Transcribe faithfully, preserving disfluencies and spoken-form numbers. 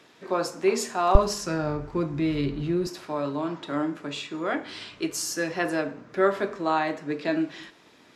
Because this house uh, could be used for a long term for sure. It's uh, has a perfect light. We can